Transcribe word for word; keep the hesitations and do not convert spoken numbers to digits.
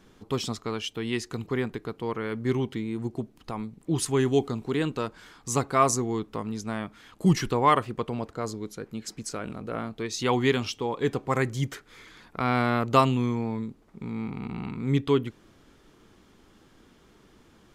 Точно сказать, что есть конкуренты, которые берут и выкуп там у своего конкурента заказывают там, не знаю, кучу товаров и потом отказываются от них специально, да. То есть я уверен, что это породит э, данную э, методику.